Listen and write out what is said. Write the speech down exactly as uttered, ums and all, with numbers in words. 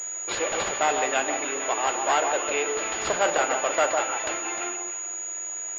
उसे अस्पताल ले जाने के लिए पहाड़ पार करके शहर जाना पड़ता था।